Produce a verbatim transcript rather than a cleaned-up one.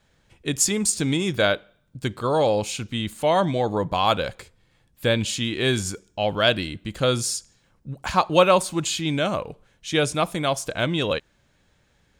It seems to me that the girl should be far more robotic than she is already, because how, what else would she know? She has nothing else to emulate.